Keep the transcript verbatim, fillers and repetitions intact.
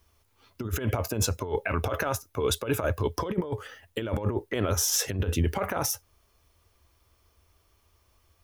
Du kan finde Papstenser på Apple Podcast, på Spotify, på Podimo, eller hvor du ellers henter dine podcasts.